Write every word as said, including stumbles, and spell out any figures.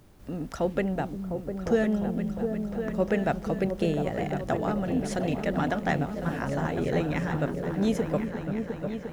เขาเป็นแบบเพื่อนเขาเป็นแบบเขาเป็นเกย์อะไรแต่ว่ามันสนิทกันมาตั้งแต่แบบมหาลัยอะไรเงี้ยค่ะแบบยี่สิบกว่า